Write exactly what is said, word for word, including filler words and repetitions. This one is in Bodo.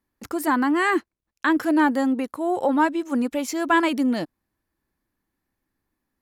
बेखौ जानाङा। आं खोनादों बेखौ अमा बिबुनिफ्रायसो बानायदोंनो।